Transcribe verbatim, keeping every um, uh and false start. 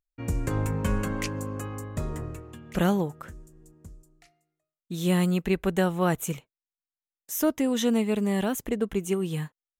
Пролог. Я не преподаватель. Сотый уже, наверное, раз предупредил я.